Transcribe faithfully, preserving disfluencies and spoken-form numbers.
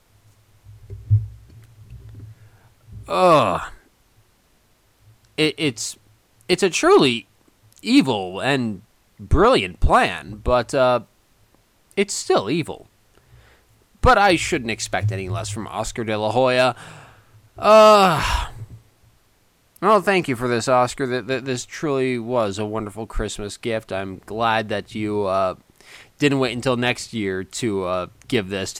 Ugh. It, it's it's a truly evil and brilliant plan, but uh, it's still evil. But I shouldn't expect any less from Oscar de la Hoya. Uh, well, thank you for this, Oscar. Th- th- this truly was a wonderful Christmas gift. I'm glad that you uh, didn't wait until next year to uh, give this